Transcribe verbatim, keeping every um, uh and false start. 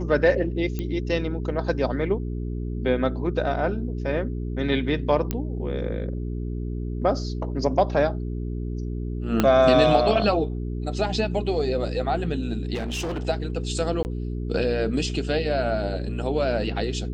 بدائل ايه في ايه تاني ممكن واحد يعمله بمجهود اقل، فاهم، من البيت برضو، وبس نظبطها يعني. ف امم يعني الموضوع لو انا بصراحه شايف برضو يا يا معلم ال... يعني الشغل بتاعك اللي انت بتشتغله آه، مش كفايه ان هو يعيشك.